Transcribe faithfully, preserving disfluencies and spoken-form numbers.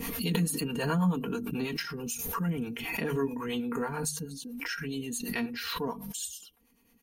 It is endowed with natural spring, evergreen grasses, trees, and shrubs.